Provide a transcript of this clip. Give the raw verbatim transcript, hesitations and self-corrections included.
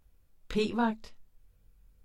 p-vagt